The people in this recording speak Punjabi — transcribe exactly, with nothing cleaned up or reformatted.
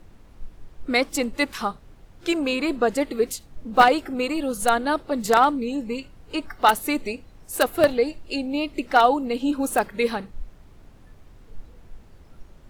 ਮੈਂ ਚਿੰਤਤ ਹਾਂ ਕਿ ਮੇਰੇ ਬਜਟ ਵਿੱਚ ਬਾਈਕ ਮੇਰੇ ਰੋਜ਼ਾਨਾ ਪੰਜਾਹ ਮੀਲ ਦੇ ਇੱਕ ਪਾਸੇ 'ਤੇ ਸਫ਼ਰ ਲਈ ਇੰਨੇ ਟਿਕਾਊ ਨਹੀਂ ਹੋ ਸਕਦੇ ਹਨ।